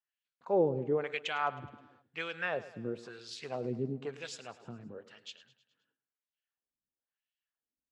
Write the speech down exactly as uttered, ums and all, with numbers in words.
Cool, you're doing a good job doing this versus, you know, they didn't give this enough time or attention.